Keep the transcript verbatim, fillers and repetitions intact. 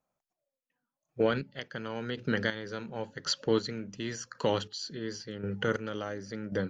One economic mechanism of exposing these costs is internalizing them.